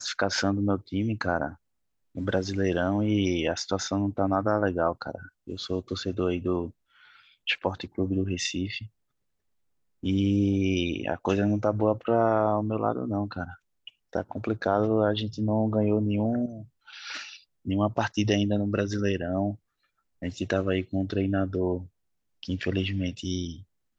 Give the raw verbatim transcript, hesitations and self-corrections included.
classificação do meu time, cara, no Brasileirão e a situação não tá nada legal, cara. Eu sou torcedor aí do Esporte Clube do Recife e a coisa não tá boa para o meu lado não, cara. Tá complicado, a gente não ganhou nenhum, nenhuma partida ainda no Brasileirão. A gente tava aí com um treinador que infelizmente